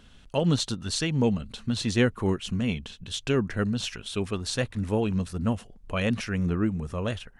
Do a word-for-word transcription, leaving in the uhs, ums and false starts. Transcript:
Almost at the same moment, Missus Eyrecourt's maid disturbed her mistress over the second volume of the novel by entering the room with a letter.